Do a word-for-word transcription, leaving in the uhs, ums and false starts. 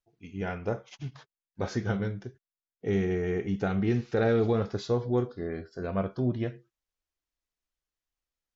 y anda, básicamente. Eh, y también trae, bueno, este software que se llama Arturia,